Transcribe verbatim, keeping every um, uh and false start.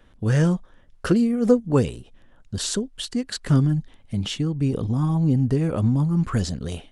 Well, clear the way. The Soap Stick's coming, and she'll be along in there among 'em presently."